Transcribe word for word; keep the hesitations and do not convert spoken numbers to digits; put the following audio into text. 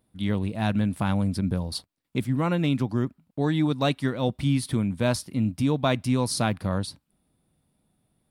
yearly admin, filings, and bills. If you run an angel group, or you would like your L Ps to invest in deal-by-deal sidecars,